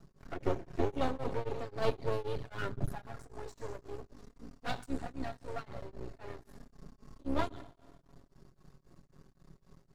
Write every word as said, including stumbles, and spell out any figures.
Again, think low and weight, a lightweight, um, that has some moisture with you. Not too heavy, not too light, and you kind of, you want